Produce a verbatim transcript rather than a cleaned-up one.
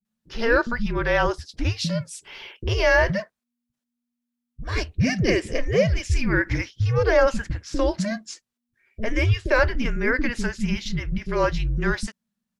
care for hemodialysis patients, and my goodness, and then they see you were a hemodialysis consultant, and then you founded the American Association of Nephrology Nurses